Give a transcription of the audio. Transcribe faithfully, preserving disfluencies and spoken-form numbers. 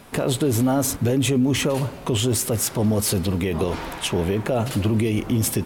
Każdy z nas będzie musiał korzystać z pomocy drugiego człowieka, drugiej instytucji.